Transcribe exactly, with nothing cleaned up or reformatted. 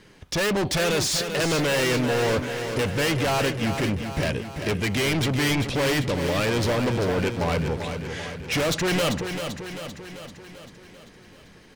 Table tennis, M M A, and more. If they got it, you can bet it. If the games are being played, the line is on the board at MyBookie. Just remember,